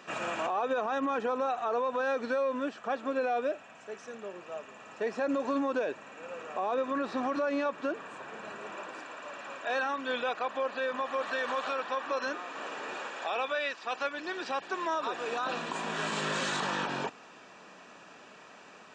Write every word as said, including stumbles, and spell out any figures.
Abi hay maşallah, araba bayağı güzel olmuş. Kaç model abi? seksen dokuz abi. seksen dokuz model. Evet abi. Abi bunu sıfırdan yaptın. Elhamdülillah kaportayı, moportayı, motoru topladın. Arabayı satabildin mi? Sattın mı abi? Abi yani